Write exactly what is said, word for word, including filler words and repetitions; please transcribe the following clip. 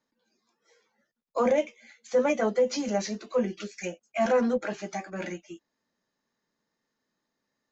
Horrek zenbait hautetsi lasaituko lituzke, erran du prefetak berriki.